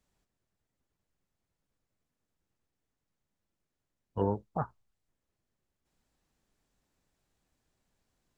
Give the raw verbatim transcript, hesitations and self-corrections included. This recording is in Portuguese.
Opa.